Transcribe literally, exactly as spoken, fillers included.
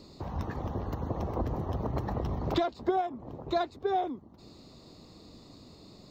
Catch Ben! Catch Ben!